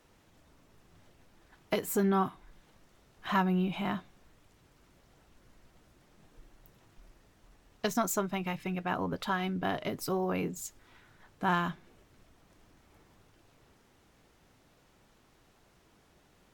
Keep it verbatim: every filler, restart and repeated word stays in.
It's the not having you here. It's not something I think about all the time, but it's always there.